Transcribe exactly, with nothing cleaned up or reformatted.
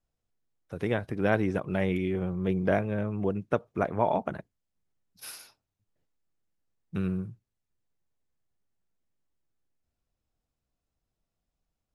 Sở thích à? Thực ra thì dạo này ờ, mình đang ờ, muốn tập lại võ bạn ạ. Ừ.